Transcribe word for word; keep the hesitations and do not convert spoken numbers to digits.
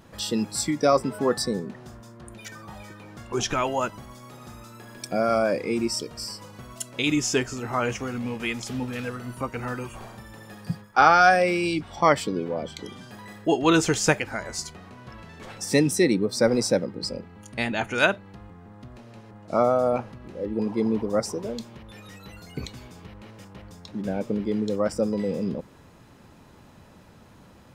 in two thousand fourteen. Which got what? Uh, eighty-six. eighty-six is their highest rated movie, and it's a movie I never even fucking heard of. I partially watched it. What What is her second highest? Sin City with seventy-seven percent. And after that? Uh, are you gonna give me the rest of them? You're not gonna give me the rest of them in the